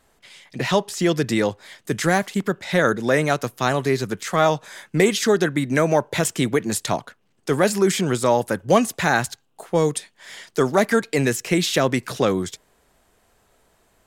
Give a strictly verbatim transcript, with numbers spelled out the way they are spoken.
And to help seal the deal, the draft he prepared laying out the final days of the trial made sure there'd be no more pesky witness talk. The resolution resolved that once passed, quote, "The record in this case shall be closed."